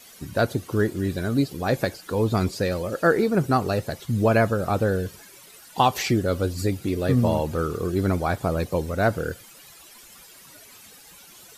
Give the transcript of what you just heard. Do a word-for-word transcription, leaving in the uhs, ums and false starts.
That's a great reason. At least LifeX goes on sale, or, or even if not LifeX, whatever other offshoot of a Zigbee light bulb, mm. or, or even a Wi-Fi light bulb, whatever.